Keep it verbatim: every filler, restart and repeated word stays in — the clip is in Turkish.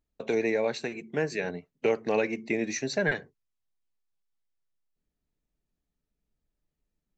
öyle yavaş da gitmez yani. Dört nala gittiğini düşünsene.